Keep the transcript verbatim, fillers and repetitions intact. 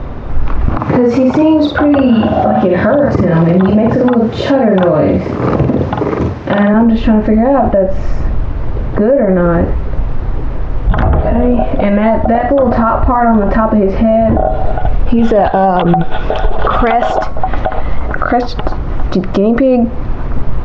Because he seems pretty, like it hurts him, and he makes a little chutter noise. And I'm just trying to figure out if that's good or not. Okay, and that, that little top part on the top of his head, he's a um, crest, crest guinea pig.